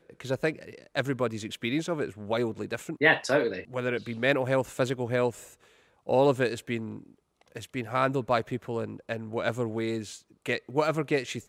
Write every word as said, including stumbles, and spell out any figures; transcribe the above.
Because I think everybody's experience of it is wildly different. Yeah, totally. Whether it be mental health, physical health, all of it has been it's been handled by people in, in whatever ways get whatever gets you